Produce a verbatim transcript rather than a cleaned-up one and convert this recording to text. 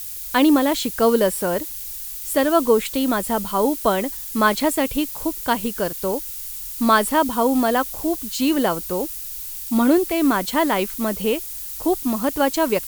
आणि मला शिकवलं सर, सर्व गोष्टी माझा भाऊ पण माझ्यासाठी खूप काही करतो, माझा भाऊ मला खूप जीव लावतो, म्हणून ते माझ्या लाईफमध्ये खूप महत्त्वाच्या व्यक्ती